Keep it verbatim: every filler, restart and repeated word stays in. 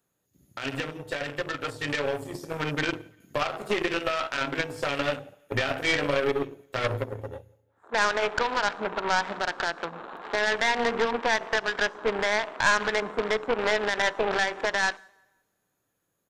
അഞ്ചം charitable ട്രസ്റ്റിന്റെ ഓഫീസിന് മുൻപിൽ പാർക്ക് ചെയ്തിരുന്ന ആംബുലൻസ് ആണ് രാത്രിയുടെ മറവിൽ തകർക്കപ്പെട്ടത്. അസ്സലാമു വറഹ്മത്തുള്ളാഹി വബറകാതുഹു. ഞങ്ങളുടെ നജൂം ചാരിറ്റബിൾ ട്രസ്റ്റിന്റെ ആംബുലൻസിന്റെ ചിഹ്നം ഇന്നലെ തിങ്കളാഴ്ച രാത്രി